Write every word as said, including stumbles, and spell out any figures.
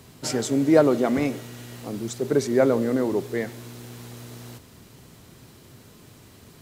Hace un día lo llamé, cuando usted presidía la Unión Europea.